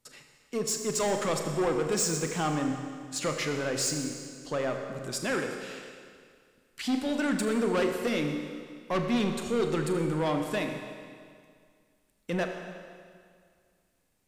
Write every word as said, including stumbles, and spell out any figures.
It's, it's all across the board, but this is the common structure that I see play out with this narrative. People that are doing the right thing are being told they're doing the wrong thing. In that